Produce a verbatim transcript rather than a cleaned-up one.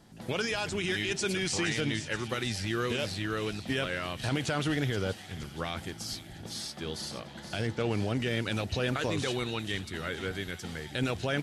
What are the odds we hear Dude, it's a it's new a season? New, everybody's zero yep. and zero in the playoffs. Yep. How many times are we going to hear that? And the Rockets will still suck. I think they'll win one game, and they'll play them close. I think they'll win one game, too. I, I think that's a maybe. And they'll play them